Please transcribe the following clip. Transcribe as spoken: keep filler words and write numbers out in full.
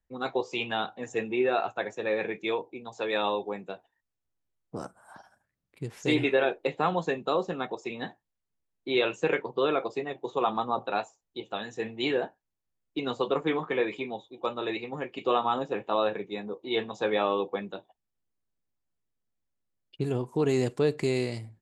una cocina encendida hasta que se le derritió y no se había dado cuenta. Ah, qué Sí, feo. literal, estábamos sentados en la cocina y él se recostó de la cocina y puso la mano atrás y estaba encendida. Y nosotros fuimos que le dijimos, y cuando le dijimos, él quitó la mano y se le estaba derritiendo y él no se había dado cuenta. Qué locura. Y después que